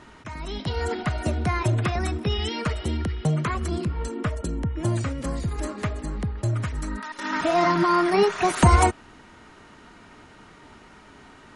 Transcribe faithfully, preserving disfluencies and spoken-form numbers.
Феромоны касаются.